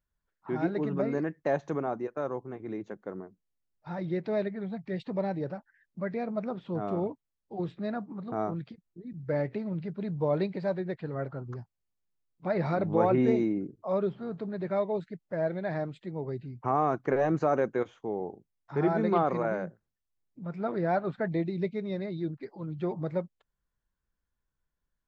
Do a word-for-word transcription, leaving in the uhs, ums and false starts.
हाँ क्योंकि उस लेकिन भाई, बंदे ने टेस्ट बना दिया था रोकने के लिए चक्कर में। हाँ ये तो है, लेकिन उसने टेस्ट तो बना दिया था। बट यार मतलब सोचो, हाँ उसने ना मतलब हाँ। उनकी पूरी बैटिंग, उनकी पूरी बॉलिंग के साथ एकदम खिलवाड़ कर दिया भाई, हर बॉल वही। पे। और उसमें तुमने देखा होगा उसके पैर में ना हैमस्ट्रिंग हो गई थी। हाँ क्रैम्स आ रहे थे उसको, फिर हाँ भी लेकिन मार फिर रहा भी, है। मतलब यार उसका डेडी, लेकिन ये नहीं, ये उनके उन जो मतलब